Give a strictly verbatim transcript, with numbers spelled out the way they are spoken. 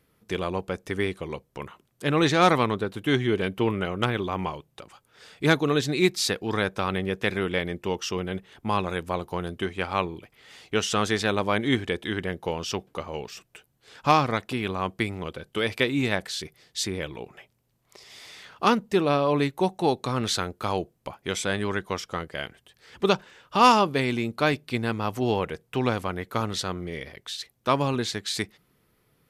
Tila lopetti viikonloppuna. En olisi arvannut, että tyhjyyden tunne on näin lamauttava. Ihan kun olisin itse uretaanin ja teryleenin tuoksuinen maalarin valkoinen tyhjä halli, jossa on sisällä vain yhdet yhden koon sukkahousut. Haarakiila on pingotettu, ehkä iäksi sieluuni. Anttila oli koko kansan kauppa, jossa en juuri koskaan käynyt. Mutta haaveilin kaikki nämä vuodet tulevani kansanmieheksi, tavalliseksi